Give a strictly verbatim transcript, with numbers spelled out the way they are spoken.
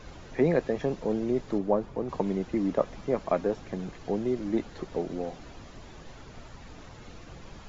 Paying attention only to one's own community without thinking of others can only lead to a war.